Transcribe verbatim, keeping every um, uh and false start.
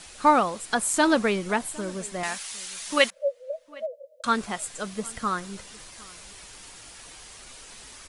Carls, a celebrated wrestler, was there, who had contests of this kind.